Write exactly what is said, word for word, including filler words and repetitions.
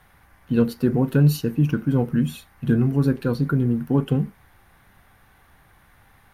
L'identité bretonne s'y affiche de plus en plus, et de nombreux acteurs économiques bretons